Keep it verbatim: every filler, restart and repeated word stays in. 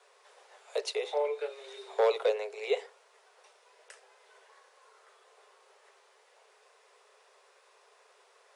अच्छे होल करने होल करने के लिए